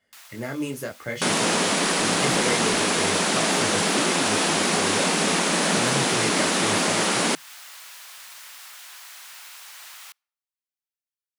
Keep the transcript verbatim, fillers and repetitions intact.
And that means that precious oil is able to create proximity and then to make that